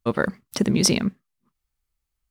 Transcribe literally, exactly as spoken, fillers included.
over to the museum.